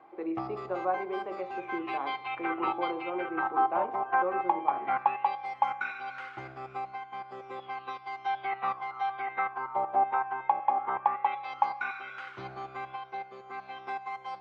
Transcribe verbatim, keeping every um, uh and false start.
Característic del barri vell d'aquesta ciutat, que incorpora zones importants d'horts urbans.